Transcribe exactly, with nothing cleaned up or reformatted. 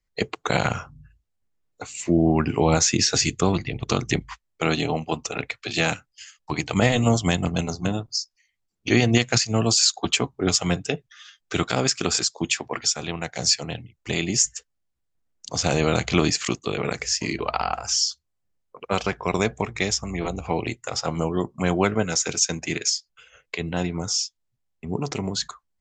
época full Oasis, así todo el tiempo, todo el tiempo. Pero llegó un punto en el que pues ya un poquito menos, menos, menos, menos. Y hoy en día casi no los escucho, curiosamente, pero cada vez que los escucho porque sale una canción en mi playlist, o sea, de verdad que lo disfruto, de verdad que sí, digo, ah, s- recordé por qué son mi banda favorita, o sea, me, vuel- me vuelven a hacer sentir eso, que nadie más, ningún otro músico.